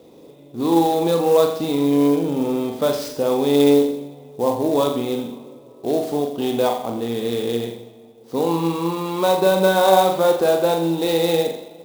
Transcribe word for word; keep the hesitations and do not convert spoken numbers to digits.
ذو مرة فاستوي وهو بالأفق الأعلى ثم دنا فتدلي